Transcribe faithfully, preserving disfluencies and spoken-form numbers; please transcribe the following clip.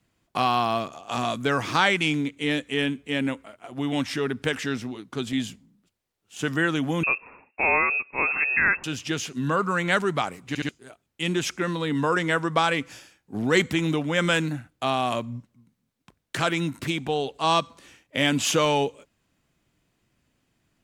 Uh, uh, they're hiding in, in, in uh, we won't show the pictures because he's severely wounded. Is just murdering everybody, just indiscriminately murdering everybody, raping the women, uh, cutting people up. And so